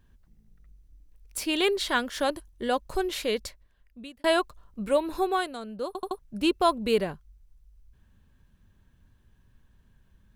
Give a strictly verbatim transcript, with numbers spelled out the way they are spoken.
ছিলেন সাংসদ লক্ষণ শেঠ, বিধায়ক ব্রহ্মময় নন্দ, দীপক বেরা